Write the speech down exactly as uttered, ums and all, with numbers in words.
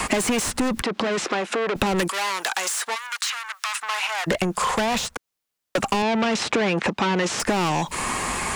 As he stooped to place my food upon the ground, I swung the chain above my head and crashed with all my strength upon his skull.